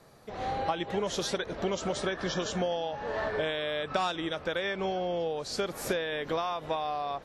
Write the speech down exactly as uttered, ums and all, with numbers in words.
Ali puno, sre, puno smo sretni što smo e, dali na terenu, srce, glava,